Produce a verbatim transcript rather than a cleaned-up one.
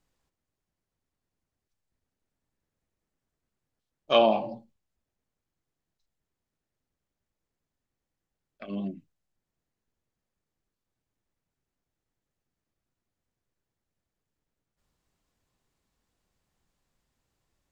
اه. تمام.